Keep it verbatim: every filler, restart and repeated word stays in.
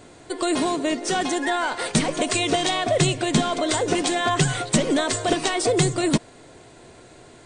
कोई होवे चजदा छड़ के ड्राइवरी कोई जॉब लग जा चन्ना प्रोफेशन कोई